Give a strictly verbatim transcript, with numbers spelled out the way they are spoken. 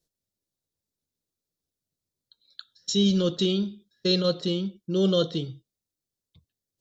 See nothing, say nothing, know nothing.